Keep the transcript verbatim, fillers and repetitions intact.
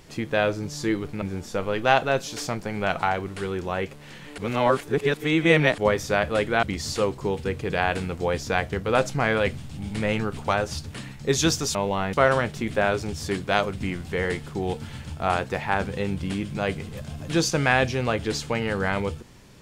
two thousand suit with nuns and stuff like that. That's just something that I would really like. Even though if they get the voice act, like that'd be so cool if they could add in the voice actor. But that's my like main request. It's just the snow line Spider-Man two thousand suit. That would be very cool uh, to have indeed. Like, just imagine like just swinging around with